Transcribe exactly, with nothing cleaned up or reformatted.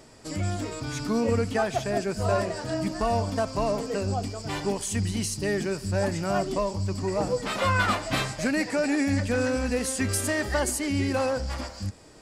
Je cours le cachet, je fais du porte-à-porte. Pour subsister, je fais n'importe quoi. Je n'ai connu que des succès faciles.